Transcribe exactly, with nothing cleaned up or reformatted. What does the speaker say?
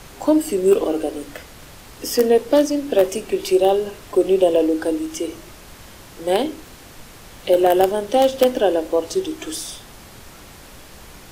Comme fumure organique. Ce n'est pas une pratique culturelle connue dans la localité, mais elle a l'avantage d'être à la portée de tous.